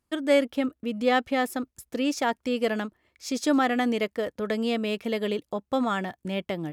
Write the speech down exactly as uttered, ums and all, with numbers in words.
ആയുർദൈർഘ്യം, വിദ്യാഭ്യാസം, സ്ത്രീ ശാക്തീകരണം, ശിശുമരണ നിരക്ക് തുടങ്ങിയ മേഖലകളിൽ ഒപ്പമാണ് നേട്ടങ്ങൾ.